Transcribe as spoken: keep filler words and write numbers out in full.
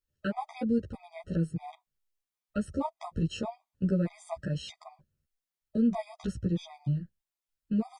Она требует поменять размер. А склад причем, говорит с заказчиком. Он дает распоряжение. Может